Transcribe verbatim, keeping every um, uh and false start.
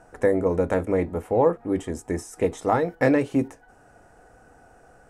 rectangle that I've made before, which is this sketch line, and I hit